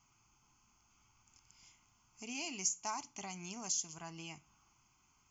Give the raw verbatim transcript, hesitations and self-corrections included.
really старт ранила шевроле